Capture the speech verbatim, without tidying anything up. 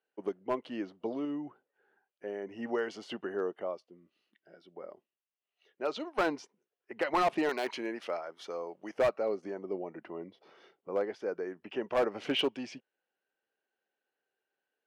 the monkey is blue, and he wears a superhero costume as well. Now, Super Friends, it got, went off the air in nineteen eighty-five, so we thought that was the end of the Wonder Twins. But like I said, they became part of official D C.